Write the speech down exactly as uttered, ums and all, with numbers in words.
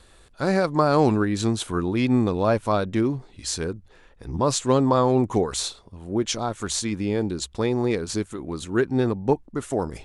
"I have my own reasons for leading the life I do," he said, "and must run my own course, of which I foresee the end as plainly as if it was written in a book before me.